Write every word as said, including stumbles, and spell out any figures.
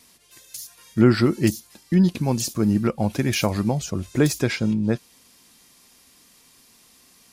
Le jeu est uniquement disponible en téléchargement sur le PlayStation Net.